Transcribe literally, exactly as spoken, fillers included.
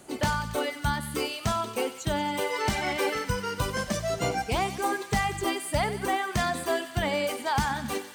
dato il massimo che c'è, che con te c'è sempre una sorpresa,